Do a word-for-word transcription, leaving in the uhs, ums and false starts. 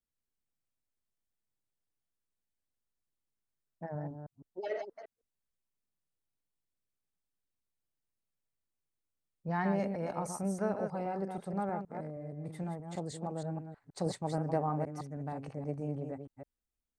Evet. Yani e, aslında o hayale tutunarak e, bütün ay- çalışmaların çalışmalarını devam ettirdim belki de dediğin gibi.